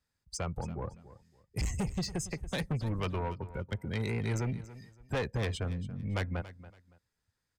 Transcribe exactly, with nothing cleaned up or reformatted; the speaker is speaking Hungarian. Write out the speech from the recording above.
szempontból. És ezek nagyon durva dolgok, tehát én ezen teljesen megment.